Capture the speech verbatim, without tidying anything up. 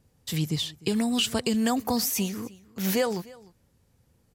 Os vídeos, eu não, os ve- eu não consigo vê-lo.